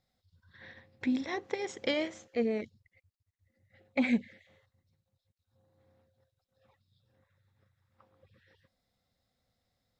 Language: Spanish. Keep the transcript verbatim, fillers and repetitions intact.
Pilates es, eh,